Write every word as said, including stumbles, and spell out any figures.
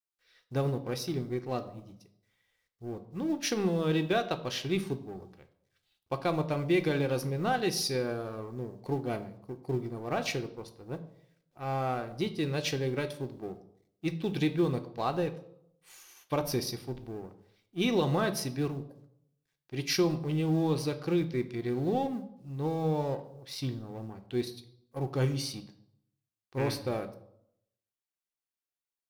Давно просили, он говорит, ладно, идите. Вот. Ну, в общем, ребята пошли в футбол играть. Пока мы там бегали, разминались, ну, кругами, круги наворачивали просто, да, а дети начали играть в футбол. И тут ребенок падает в процессе футбола и ломает себе руку. Причем у него закрытый перелом, но сильно ломает. То есть рука висит. Просто